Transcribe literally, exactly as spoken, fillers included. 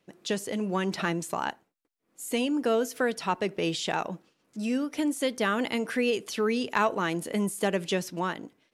just in one time slot. Same goes for a topic-based show. You can sit down and create three outlines instead of just one.